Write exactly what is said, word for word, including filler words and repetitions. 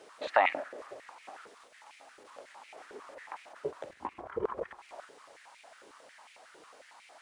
Stan.